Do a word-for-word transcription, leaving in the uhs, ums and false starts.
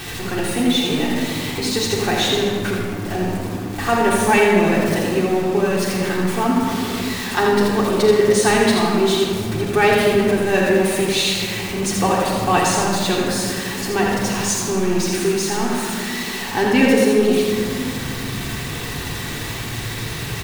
we're going to finish here. It's just a question of um, having a framework that your words can come from. And what you do at the same time is you, you break in the proverbial fish into bite-sized chunks to make the task more easy for yourself. And the other thing is,